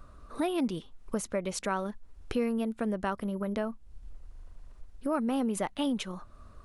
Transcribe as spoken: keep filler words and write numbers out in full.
Landy, whispered Estrella, peering in from the balcony window. Your mammy's an angel.